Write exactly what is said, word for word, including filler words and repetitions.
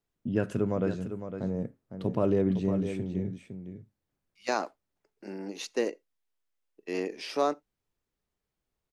Yatırım aracın. Yatırım aracın. Hani, hani toparlayabileceğini, toparlayabileceğini düşündüğü. düşündüğü. Ya işte e, şu an